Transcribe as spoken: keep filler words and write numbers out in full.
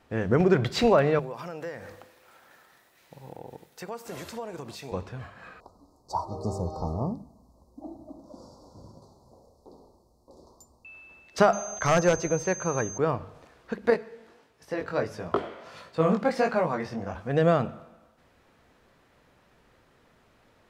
예, 멤버들 미친 거 아니냐고 하는데 어, 제가 봤을 땐 유튜브 하는 게 더 미친 것 같아요. 자, 이렇게 셀카. 자, 강아지가 찍은 셀카가 있고요. 흑백 셀카가 있어요. 저는 흑백 셀카로 가겠습니다. 왜냐면